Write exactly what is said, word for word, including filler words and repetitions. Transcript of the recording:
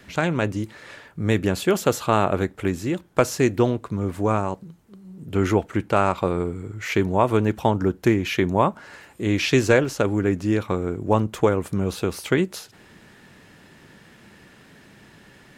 Charles m'a dit, mais bien sûr, ça sera avec plaisir. Passez donc me voir deux jours plus tard euh, chez moi, venez prendre le thé chez moi. Et chez elle, ça voulait dire euh, cent douze Mercer Street.